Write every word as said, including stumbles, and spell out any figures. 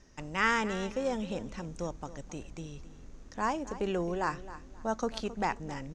อันหน้านี้ก็ยังเห็นทำตัวปกติดีใครจะไปรู้ล่ะว่าเขาคิดแบบนั้น